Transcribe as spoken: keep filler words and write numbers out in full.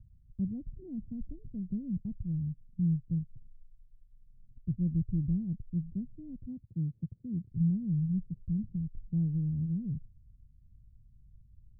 I'd like to know how things are going up there, mused Dick. It will be too bad if Joshua Crabtree succeeds in marrying Missus Stanhope while we are away.